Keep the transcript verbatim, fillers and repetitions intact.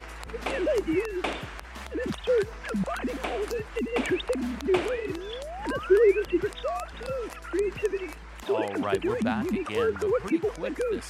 These ideas, and in turn combining all of it in interesting new ways. That's really the secret sauce of creativity. So all right, we're back again, but pretty quick this